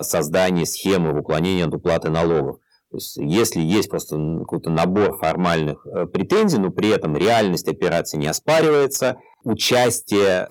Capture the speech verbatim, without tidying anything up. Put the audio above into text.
создание схемы в уклонении от уплаты налогов. То есть, если есть просто какой-то набор формальных претензий, но при этом реальность операции не оспаривается, участие